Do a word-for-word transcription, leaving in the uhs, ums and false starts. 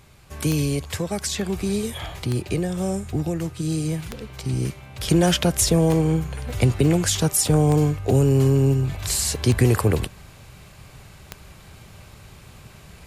Die Thoraxchirurgie, die innere Urologie, die Kinderstation, Entbindungsstation und die Gynäkologie.